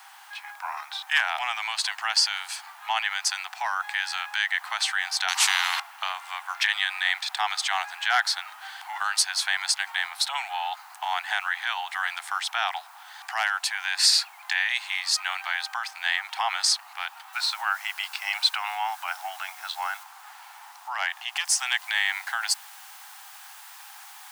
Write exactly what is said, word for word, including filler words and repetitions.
Bronze. Yeah, one of the most impressive monuments in the park is a big equestrian statue of a Virginian named Thomas Jonathan Jackson, who earns his famous nickname of Stonewall on Henry Hill during the first battle. Prior to this day, he's known by his birth name, Thomas, but... This is where he became Stonewall, by holding his line? Right. He gets the nickname Curtis